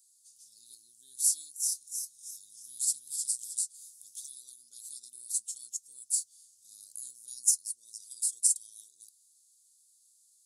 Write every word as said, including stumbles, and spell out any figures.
Uh, you got your rear seats, uh, your rear seat passengers. Got plenty of legroom back here. They do have some charge ports, uh, air vents, as well as a household style outlet.